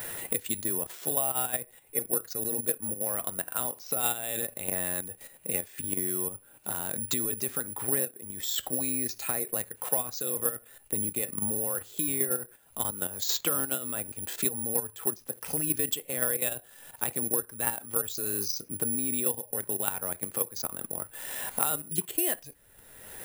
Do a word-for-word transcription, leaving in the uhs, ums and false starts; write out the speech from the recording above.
If you do a fly, it works a little bit more on the outside, and if you uh, do a different grip and you squeeze tight like a crossover, then you get more here on the sternum. I can feel more towards the cleavage area. I can work that versus the medial or the lateral. I can focus on it more. Um, you can't